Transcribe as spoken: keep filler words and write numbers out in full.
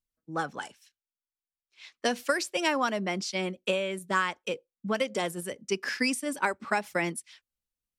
love life. The first thing I want to mention is that it what it does is it decreases our preference